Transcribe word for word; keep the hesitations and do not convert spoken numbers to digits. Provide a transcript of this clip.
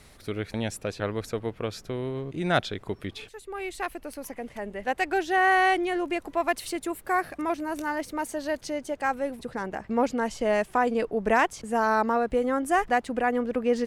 których nie stać albo chcą po prostu inaczej kupić. Większość mojej szafy to są second handy, dlatego że nie lubię kupować w sieciówkach. Można znaleźć masę rzeczy ciekawych w ciuchlandach. Można się fajnie ubrać za małe pieniądze, dać ubraniom drugie życie.